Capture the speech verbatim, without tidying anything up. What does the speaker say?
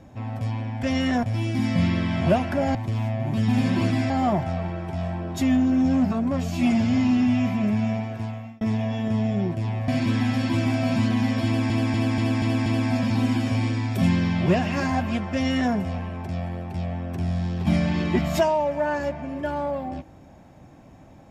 Welcome to the machine. Where have you been? It's alright, we know.